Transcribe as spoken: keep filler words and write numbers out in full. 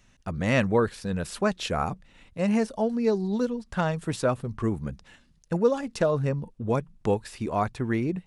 A man works in a sweatshop and has only a little time for self-improvement. And will I tell him what books he ought to read?